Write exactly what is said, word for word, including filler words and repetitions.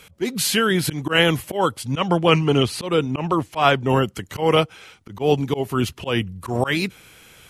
Big series in Grand Forks, number one Minnesota, number five North Dakota. The Golden Gophers played great.